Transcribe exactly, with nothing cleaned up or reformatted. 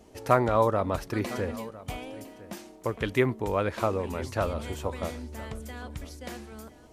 están ahora más tristes, porque el tiempo ha dejado manchadas sus hojas.